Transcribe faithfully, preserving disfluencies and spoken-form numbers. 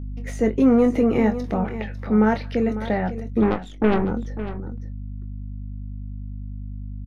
växer ingenting ätbart på mark eller träd i mars månad.